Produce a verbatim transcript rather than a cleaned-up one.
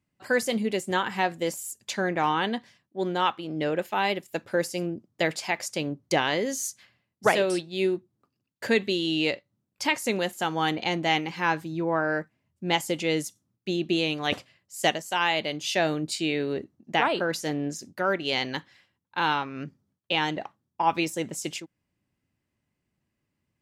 A person who does not have this turned on will not be notified if the person they're texting does. Right. So you could be texting with someone and then have your messages be being like set aside and shown to that right. person's guardian. Um, and obviously the situation